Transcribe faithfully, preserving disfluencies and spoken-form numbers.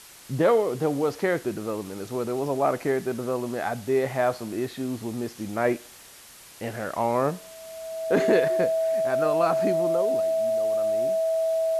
there were, there was character development as well. There was a lot of character development. I did have some issues with Misty Knight and her arm. I know a lot of people know, like,